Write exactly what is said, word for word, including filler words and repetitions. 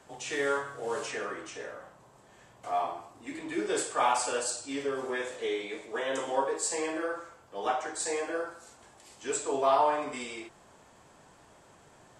chair or a cherry chair. Um, you can do this process either with a random orbit sander, an electric sander, just allowing the